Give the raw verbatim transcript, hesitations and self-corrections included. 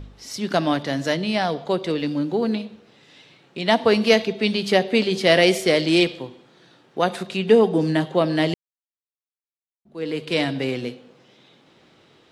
si kama Watanzania au kote ulimwenguni, inapoingia kipindi cha pili cha rais aliyepo, watu kidogo mnakuwa mnali kuelekea mbele.